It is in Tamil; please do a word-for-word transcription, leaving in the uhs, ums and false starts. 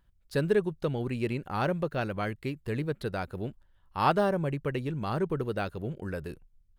சந்திரகுப்த மௌரியரின் ஆரம்பகால வாழ்க்கை தெளிவற்றதாகவும், ஆதாரம் அடிப்படையில் மாறுபடுவதாகவும் உள்ளது.